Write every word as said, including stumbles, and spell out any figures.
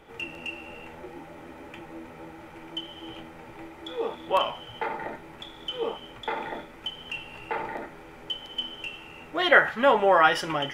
Whoa. Waiter, no more ice in my drink.